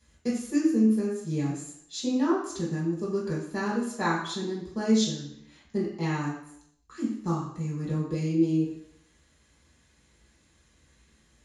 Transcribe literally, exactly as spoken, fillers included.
If Susan says yes, she nods to them with a look of satisfaction and pleasure, and adds, "I thought they would obey me."